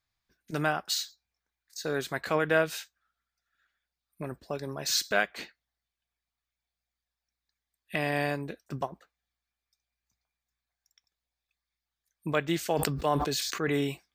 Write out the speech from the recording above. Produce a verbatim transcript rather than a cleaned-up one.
the maps. So there's my color dev. I'm going to plug in my spec and the bump. By default, the bump is pretty